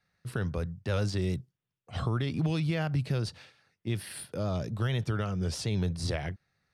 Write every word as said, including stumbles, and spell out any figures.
different, but does it hurt it? Well, yeah, because if, uh, granted, they're not in the same exact